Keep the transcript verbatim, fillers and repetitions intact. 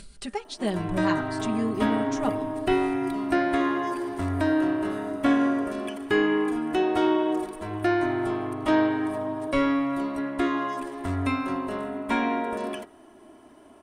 to fetch them, perhaps, to you in your trouble.